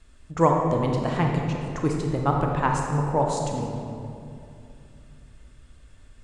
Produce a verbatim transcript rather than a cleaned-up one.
dropped them into the handkerchief, twisted them up and passed them across to me.